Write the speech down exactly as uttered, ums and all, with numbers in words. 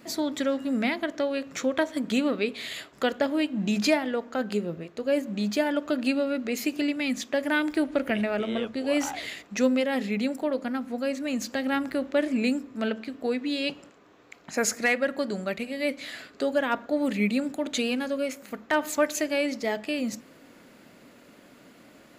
सोच रहे हो कि मैं करता हूँ एक छोटा सा गिव अवे, करता हूँ एक डीजे आलोक का गिव अवे। तो गाइज डीजे आलोक का गिव अवे बेसिकली मैं इंस्टाग्राम के ऊपर करने वाला हूँ। मतलब कि गाइज जो मेरा रिडीम कोड होगा ना वो गाइज मैं इंस्टाग्राम के ऊपर लिंक मतलब कि कोई भी एक सब्सक्राइबर को दूंगा, ठीक है गाइज। तो अगर आपको वो रिडीम कोड चाहिए ना तो गाइज फटाफट से गाइज जाके